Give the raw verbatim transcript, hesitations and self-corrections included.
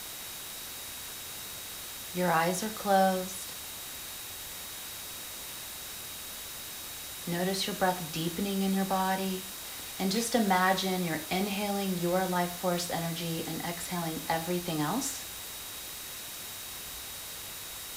Your eyes are closed. Notice your breath deepening in your body, and just imagine you're inhaling your life force energy and exhaling everything else.